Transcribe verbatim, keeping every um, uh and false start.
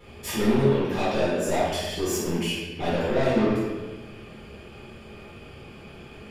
Flinge und Carter sagt es und meine Rolle einnimmt.